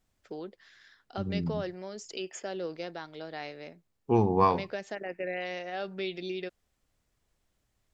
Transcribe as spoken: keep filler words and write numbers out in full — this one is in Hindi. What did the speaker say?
फूड। अब मेरे को हम्म। ऑलमोस्ट एक साल हो गया बैंगलोर आए हुए। ओह वाह। मेरे को ऐसा लग रहा है अब मिडली